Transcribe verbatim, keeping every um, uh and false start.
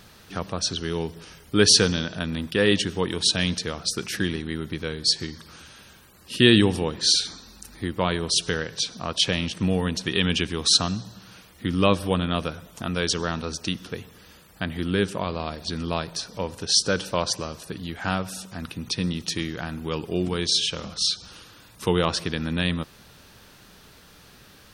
Help us as we all listen and, and engage with what you're saying to us, that truly we would be those who hear your voice, who by your Spirit are changed more into the image of your Son, who love one another and those around us deeply, and who live our lives in light of the steadfast love that you have and continue to and will always show us. For we ask it in the name of